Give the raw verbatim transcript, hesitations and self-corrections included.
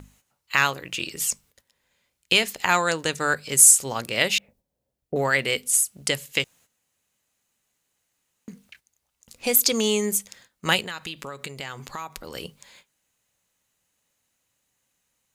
allergies. If our liver is sluggish or it is deficient, histamines might not be broken down properly.